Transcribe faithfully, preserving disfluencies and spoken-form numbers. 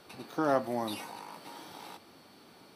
the crab one.